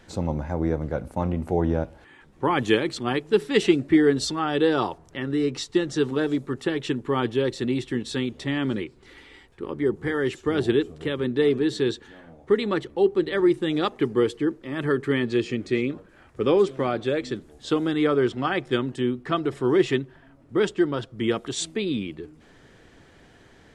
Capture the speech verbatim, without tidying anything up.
Some of them have, we haven't gotten funding for yet. Projects like the fishing pier in Slidell and the extensive levee protection projects in eastern Saint Tammany. twelve-year parish president Kevin Davis has pretty much opened everything up to Brister and her transition team. For those projects and so many others like them to come to fruition, Brister must be up to speed.